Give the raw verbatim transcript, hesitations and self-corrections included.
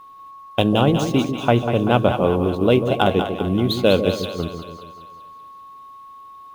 A nine-seat Piper Navajo was later added for new service from